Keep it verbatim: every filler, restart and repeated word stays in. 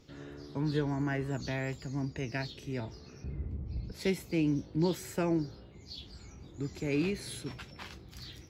Vamos ver uma mais aberta, vamos pegar aqui, ó. Vocês têm noção do que é isso?